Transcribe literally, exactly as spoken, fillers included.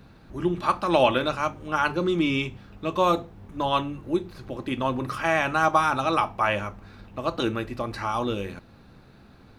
อุ้ยลุงพักตลอดเลยนะครับงานก็ไม่มีแล้วก็นอนอุ้ยปกตินอนบนแคร่หน้าบ้านแล้วก็หลับไปครับแล้วก็ตื่นมาทีตอนเช้าเลยครับ